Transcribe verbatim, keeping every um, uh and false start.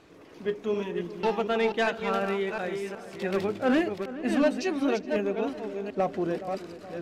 बिट्टू मेरी वो पता नहीं क्या खा रही है। अरे इसमें चिप्स रखते हैं देखो, ला पूरे